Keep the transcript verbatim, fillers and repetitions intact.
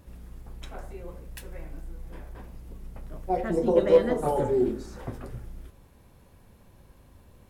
Trustee Cabanas is there. Trustee Cabanas.